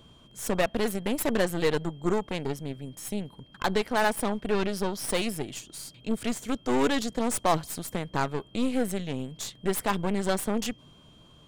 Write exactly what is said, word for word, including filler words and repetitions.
Sob a presidência brasileira do Grupo em dois mil e vinte e cinco, a declaração priorizou seis eixos: infraestrutura de transporte sustentável e resiliente, descarbonização de